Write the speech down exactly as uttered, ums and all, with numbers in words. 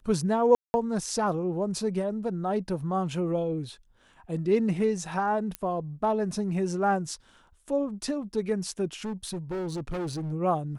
was now on the saddle once again the knight of Monterose, and in his hand, for balancing his lance full tilt against the troops of bulls opposing run,